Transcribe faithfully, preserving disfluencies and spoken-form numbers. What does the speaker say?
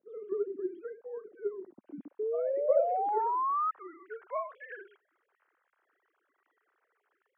Really, really, really straightforward to do.